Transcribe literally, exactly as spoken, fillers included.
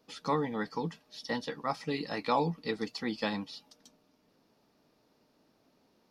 scoring record stands at roughly a goal every three games.